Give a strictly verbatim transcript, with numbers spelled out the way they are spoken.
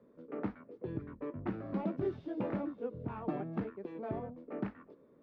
Politicians come to power, take it slow.